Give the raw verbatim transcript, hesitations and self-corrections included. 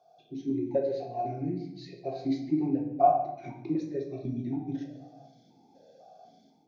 Les possibilitats assenyalades, se persistir en l'empat, aquest esdevindrà per zero.